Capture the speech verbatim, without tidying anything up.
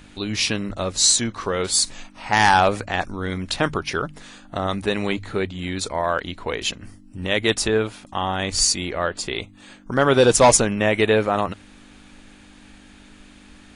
solution of sucrose have at room temperature, um, then we could use our equation. Negative I C R T. Remember that it's also negative. I don't know.